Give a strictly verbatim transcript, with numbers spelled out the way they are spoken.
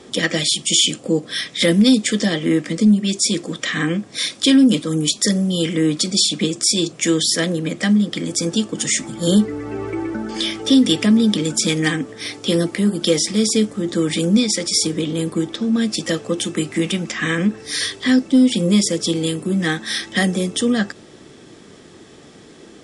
加大是就是个人内出大率盘的你别自古堂，这路你都女真你率这的是别自就三你们当年给了真的古做属于。天地当年给了真人，天个票个 gas 来些古都人内啥就是为连古托马吉他古做被决定堂，他对人内啥就连古那，蓝天中了。